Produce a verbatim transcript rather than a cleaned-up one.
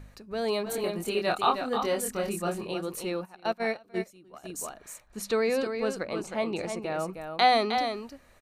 William to get the data off of the disk, but he wasn't able to. However, Lucy was. The story was written ten years ago, and